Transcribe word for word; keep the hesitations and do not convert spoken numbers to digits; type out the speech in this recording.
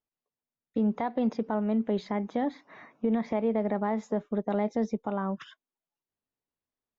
Pintà principalment paisatges i una sèrie de gravats de fortaleses i palaus.